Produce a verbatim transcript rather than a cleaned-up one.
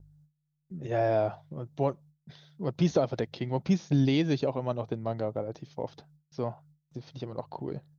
Ja, ja. Und One One Piece ist einfach der King. One Piece lese ich auch immer noch den Manga relativ oft. So, den finde ich immer noch cool.